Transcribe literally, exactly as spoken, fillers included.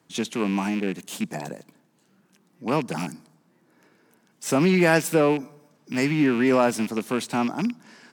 It's just a reminder to keep at it. Well done. Some of you guys, though, maybe you're realizing for the first time, I'm